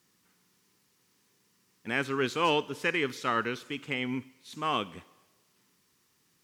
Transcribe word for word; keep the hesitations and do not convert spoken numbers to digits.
And as a result, the city of Sardis became smug.